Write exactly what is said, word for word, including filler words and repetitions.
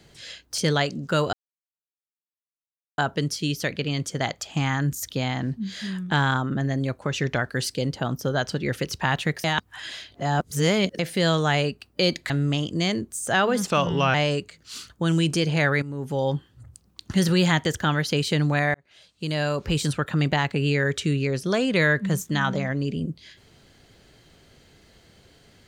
to like go up until you start getting into that tan skin. Mm-hmm. Um, and then, of course, your darker skin tone. So that's what your Fitzpatrick's at. That's it. I feel like it maintenance. I always mm-hmm. felt like when we did hair removal, because we had this conversation where, you know, patients were coming back a year or two years later because mm-hmm. now they are needing